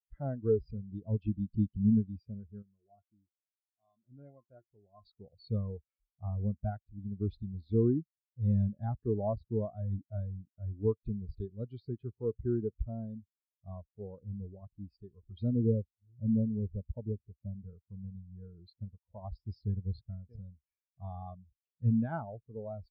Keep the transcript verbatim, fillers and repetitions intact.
Congress and the L G B T Community Center here in Milwaukee. Um, and then I went back to law school. So I uh, went back to the University of Missouri. And after law school, I, I, I worked in the state legislature for a period of time uh, for a Milwaukee state representative, and then was a public defender for many years, kind of across the state of Wisconsin. Yeah. Um, and now, for the last